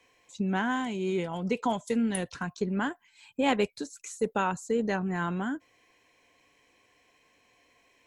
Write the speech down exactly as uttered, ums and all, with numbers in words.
confinement et on déconfine euh, tranquillement. Et avec tout ce qui s'est passé dernièrement,